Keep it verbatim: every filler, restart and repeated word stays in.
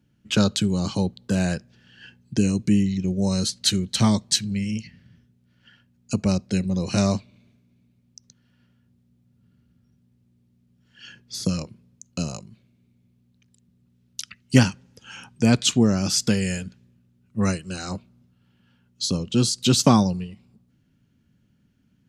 y'all too. I hope that they'll be the ones to talk to me about their mental health. So, um, yeah, that's where I stand right now. So just, just follow me.